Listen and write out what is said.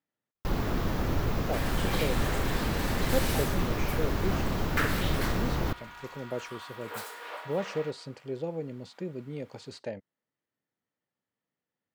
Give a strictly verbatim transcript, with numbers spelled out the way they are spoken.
Так, тут я думаю, що більшість, яку ми бачили сьогодні, була через централізовані мости в одній екосистемі.